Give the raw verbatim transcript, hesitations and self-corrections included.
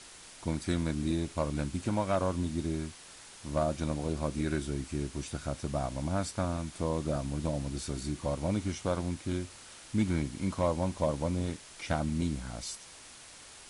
کمیته ملی پارالمپیک ما قرار میگیره و جناب آقای هادی رضایی که پشت خط برنامه هستن تا در مورد آماده سازی کاروان کشورمون که میدونید این کاروان کاروان کمی هست